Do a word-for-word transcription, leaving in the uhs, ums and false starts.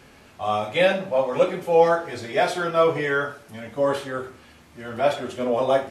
Uh, again, what we're looking for is a yes or a no here, and of course your, your investor is going to want to like